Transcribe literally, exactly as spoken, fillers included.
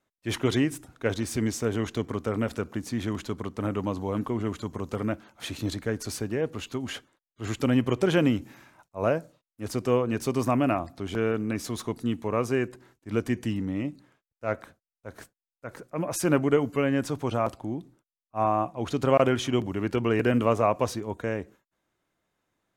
Těžko říct, každý si myslí, že už to protrhne v Teplicích, že už to protrhne doma s Bohemkou, že už to protrhne a všichni říkají, co se děje, proč to už, proč už to není protržený. Ale něco to, něco to znamená, to, že nejsou schopní porazit tyhle ty týmy, tak, tak, tak asi nebude úplně něco v pořádku a, a už to trvá delší dobu. Kdyby to byly jeden, dva zápasy, OK.